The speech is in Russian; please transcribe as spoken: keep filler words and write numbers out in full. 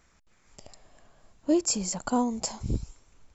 выйти из аккаунта